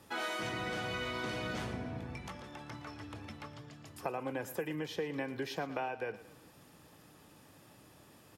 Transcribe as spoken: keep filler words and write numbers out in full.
سلامونه ستړي مشئ. نن دوشنبه ده